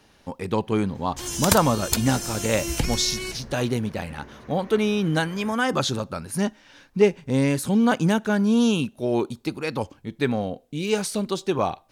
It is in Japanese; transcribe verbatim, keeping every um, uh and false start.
江戸というのはまだまだ田舎でもう湿地帯でみたいな本当に何にもない場所だったんですね。で、えー、そんな田舎にこう行ってくれと言っても家康さんとしては